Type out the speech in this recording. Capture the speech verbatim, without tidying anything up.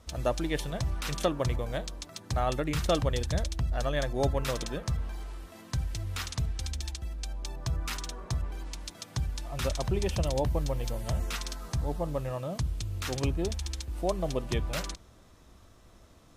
அந்த அப்ளிகேஷனை இன்ஸ்டால் பண்ணிக்கோங்க. நான் ஆல்ரெடி இன்ஸ்டால் பண்ணியிருக்கேன், அதனால் எனக்கு ஓப்பன் வருது. அந்த அப்ளிகேஷனை ஓப்பன் பண்ணிக்கோங்க. ஓப்பன் பண்ணினோன்னு உங்களுக்கு ஃபோன் நம்பர் கேட்கும்.